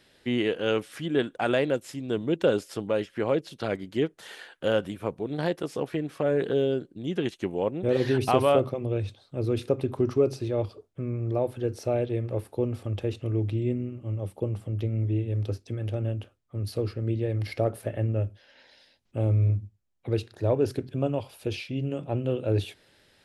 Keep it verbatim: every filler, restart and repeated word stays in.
wie äh, viele alleinerziehende Mütter es zum Beispiel heutzutage gibt. Äh, die Verbundenheit ist auf jeden Fall äh, niedrig geworden. Ja, da gebe ich dir Aber vollkommen recht. Also ich glaube, die Kultur hat sich auch im Laufe der Zeit eben aufgrund von Technologien und aufgrund von Dingen wie eben das, dem Internet und Social Media eben stark verändert. Ähm, aber ich glaube, es gibt immer noch verschiedene andere, also ich